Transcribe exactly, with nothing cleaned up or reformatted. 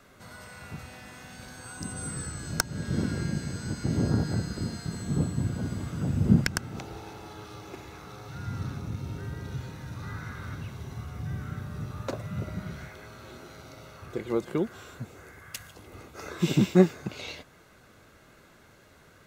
Trek je wat groen?